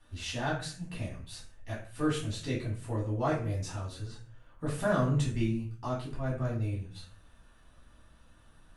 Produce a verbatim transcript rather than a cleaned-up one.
The shacks and camps, at first mistaken for the white man's houses, were found to be occupied by natives.